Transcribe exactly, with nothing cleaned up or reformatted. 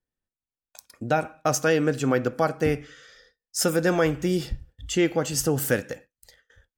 Dar asta e, mergem mai departe, să vedem mai întâi ce e cu aceste oferte.